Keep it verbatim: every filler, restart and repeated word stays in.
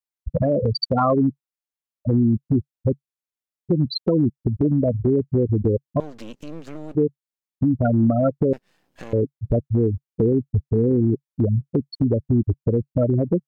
uh, salie. En het, het constant gebombardeerd worden door al die invloeden die gaan maken uh, dat we veel te veel, ja, ik zie dat niet terug gaan hebben.